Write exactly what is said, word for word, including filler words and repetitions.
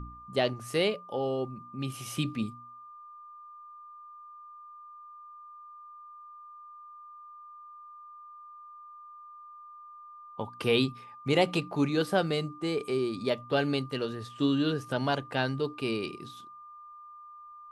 Yangtze o Mississippi? Ok, mira que curiosamente eh, y actualmente los estudios están marcando que